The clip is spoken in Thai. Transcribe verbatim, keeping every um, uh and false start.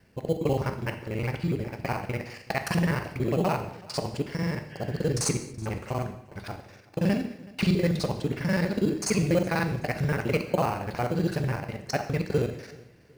โลหะหนักเลยนะครับที่อยู่ในอากาศเนี่ยแต่ขนาดอยู่ระหว่าง สองจุดห้า และไม่เกินสิบไมครอนนะครับเพราะฉะนั้น พี เอ็ม สองจุดห้า ก็คือสิ่งเดียวกันแต่ขนาดเล็กกว่านะครับก็คือขนาดเนี่ยจะไม่เกิน